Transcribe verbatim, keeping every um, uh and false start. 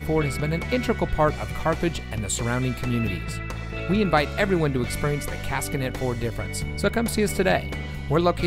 Ford has been an integral part of Carthage and the surrounding communities. We invite everyone to experience the Cascanet Ford difference, so come see us today. We're located